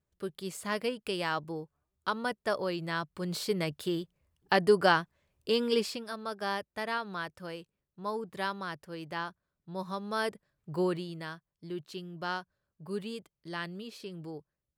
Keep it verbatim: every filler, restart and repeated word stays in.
ꯃꯅꯤꯄꯨꯔꯒꯤ ꯁꯥꯒꯩ ꯀꯌꯥꯕꯨ ꯑꯃꯠꯇ ꯑꯣꯏꯅ ꯄꯨꯟꯁꯤꯟꯅꯈꯤ, ꯑꯗꯨꯒ ꯏꯪ ꯂꯤꯁꯤꯡ ꯑꯃꯒ ꯇꯔꯥꯃꯥꯊꯣꯏ ꯃꯧꯗ꯭ꯔꯥꯃꯥꯊꯣꯢꯗ ꯃꯣꯍꯝꯃꯗ ꯘꯣꯔꯤꯅ ꯂꯨꯆꯤꯡꯕ ꯘꯨꯔꯤꯗ ꯂꯥꯟꯃꯤꯁꯤꯡꯕꯨ